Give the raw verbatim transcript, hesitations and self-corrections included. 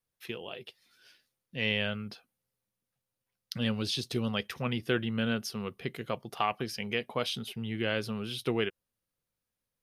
feel like. And and was just doing like twenty, thirty minutes and would pick a couple topics and get questions from you guys, and was just a way to